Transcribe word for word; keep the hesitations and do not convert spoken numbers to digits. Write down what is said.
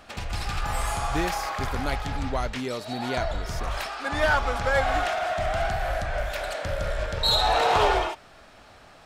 This is the Nike E Y B L's Minneapolis session. Minneapolis, baby!